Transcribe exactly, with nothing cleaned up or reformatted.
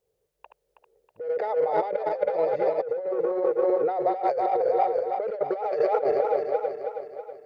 Ɖeka mama ɖe ekplɔ dzi na bla bla bla bla bla bla